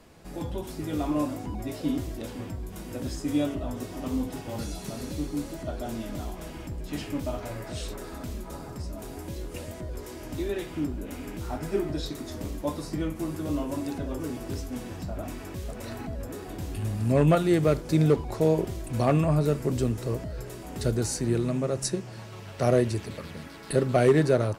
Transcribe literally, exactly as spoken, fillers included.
কত সিরিয়াল আমরা দেখি যে আসলে যাদের সিরিয়াল আমাদের থানার মধ্যে পড়ে না তাদেরকেও কিন্তু টাকা নিয়ে নেওয়া হয়, শেষ পর্যন্ত তারা হাতে এবার একটু হাজিদের উদ্দেশ্যে কিছু কত সিরিয়াল পড়তে বা নর্মাল যেতে পারবে রিপ্লেসমেন্ট ছাড়া? নর্মালি এবার তিন লক্ষ বান্ন হাজার পর্যন্ত যাদের সিরিয়াল নাম্বার আছে তারাই যেতে পারবে, এর বাইরে যারা